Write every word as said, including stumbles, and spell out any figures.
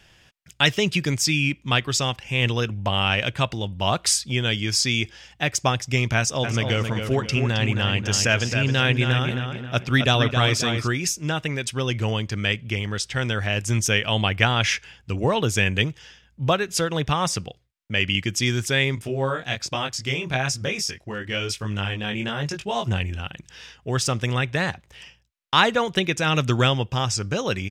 I think you can see Microsoft handle it by a couple of bucks. You know, you see Xbox Game Pass Ultimate go from fourteen ninety-nine to seventeen ninety-nine, a three dollar price increase. Nothing that's really going to make gamers turn their heads and say, oh my gosh, the world is ending, but it's certainly possible. Maybe you could see the same for Xbox Game Pass Basic, where it goes from nine ninety-nine to twelve ninety-nine, or something like that. I don't think it's out of the realm of possibility,